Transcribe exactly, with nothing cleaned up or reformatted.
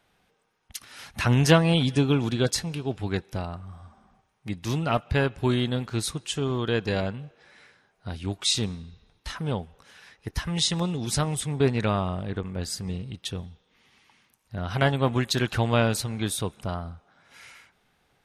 당장의 이득을 우리가 챙기고 보겠다. 눈앞에 보이는 그 소출에 대한 욕심, 탐욕, 탐심은 우상숭배니라 이런 말씀이 있죠. 하나님과 물질을 겸하여 섬길 수 없다.